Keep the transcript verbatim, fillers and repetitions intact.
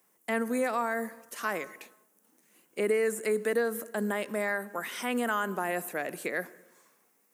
And we are tired. It is a bit of a nightmare. We're hanging on by a thread here.